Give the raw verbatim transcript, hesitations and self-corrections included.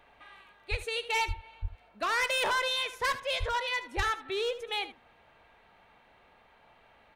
किसी के गाड़ी हो रही है, सब चीज हो रही है, जहां बीच में